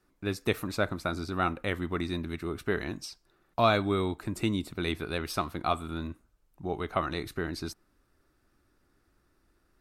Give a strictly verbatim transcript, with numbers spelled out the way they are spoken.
there's different circumstances around everybody's individual experience, I will continue to believe that there is something other than what we're currently experiencing.